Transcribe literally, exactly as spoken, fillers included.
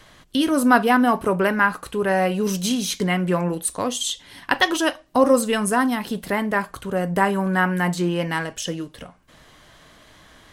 I rozmawiamy o problemach, które już dziś gnębią ludzkość, a także o rozwiązaniach i trendach, które dają nam nadzieję na lepsze jutro.